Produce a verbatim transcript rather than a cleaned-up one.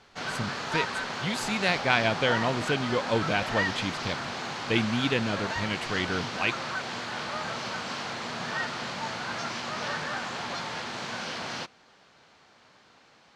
some fits. You see that guy out there, and all of a sudden you go, oh, that's why the Chiefs kept him. They need another penetrator like